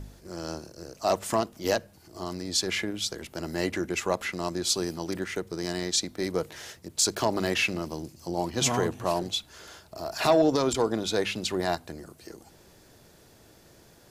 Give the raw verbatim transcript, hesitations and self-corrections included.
uh, out front yet on these issues. There's been a major disruption, obviously, in the leadership of the N double A C P, but it's a culmination of a, a long history long of history. problems. Uh, how will those organizations react, in your view?